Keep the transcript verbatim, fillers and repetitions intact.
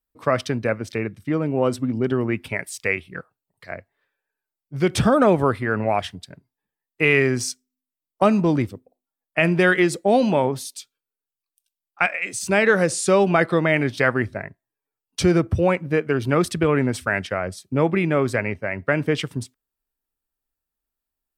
crushed and devastated. The feeling was we literally can't stay here. Okay. The turnover here in Washington is unbelievable. And there is almost, I, Snyder has so micromanaged everything to the point that there's no stability in this franchise. Nobody knows anything. Ben Fisher from